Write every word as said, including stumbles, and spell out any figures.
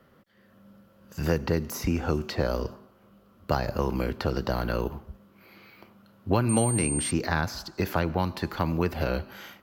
The Dead Sea Hotel by Omer Toledano. One morning she asked if I want to come with her